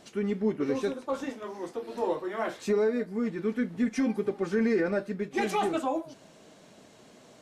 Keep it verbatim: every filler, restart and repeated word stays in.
Что не будет уже. Сейчас... пожизненно, стопудово, понимаешь? Человек выйдет. Ну ты девчонку-то пожалей, она тебе... Я что сказал?